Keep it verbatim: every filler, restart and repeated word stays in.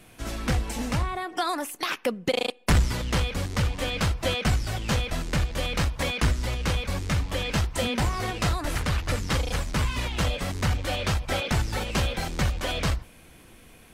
Tonight I'm gonna smack a bit.